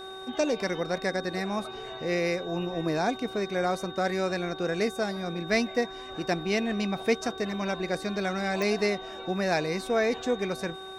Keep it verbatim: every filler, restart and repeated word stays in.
Hay que recordar que acá tenemos eh, un humedal que fue declarado Santuario de la Naturaleza año dos mil veinte y también en mismas fechas tenemos la aplicación de la nueva ley de humedales. Eso ha hecho que los servicios